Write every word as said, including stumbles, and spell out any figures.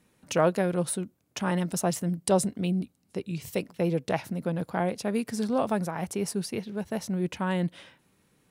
drug, I would also try and emphasise to them, doesn't mean that you think they are definitely going to acquire H I V, because there's a lot of anxiety associated with this, and we would try and